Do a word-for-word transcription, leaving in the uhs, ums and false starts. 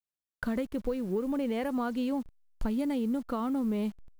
கடைக்கு போய் ஒரு மணி நேரம் ஆகியும் பையனை இன்னும் காணோமே.